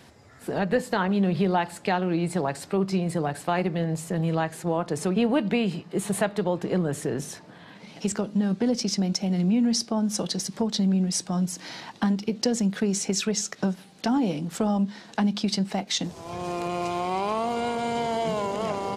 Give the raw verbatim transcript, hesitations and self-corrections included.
So at this time, you know, he lacks calories, he lacks proteins, he lacks vitamins, and he lacks water. So he would be susceptible to illnesses. He's got no ability to maintain an immune response or to support an immune response, and it does increase his risk of dying from an acute infection.